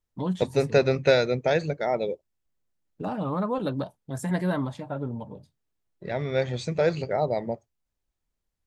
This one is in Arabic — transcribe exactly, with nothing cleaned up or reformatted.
ما قلتش طب ده انت ده استسلام. انت ده انت عايز لك قعده بقى. لا ما انا بقول لك بقى، بس احنا كده هنمشيها تعادل المره دي. يا عم ماشي، بس انت عايز لك قعده عامه.